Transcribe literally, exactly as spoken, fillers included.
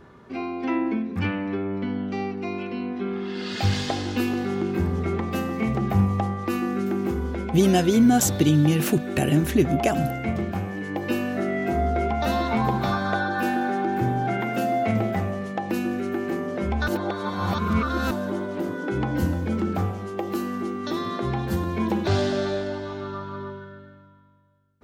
Vina Vina springer fortare än flugan.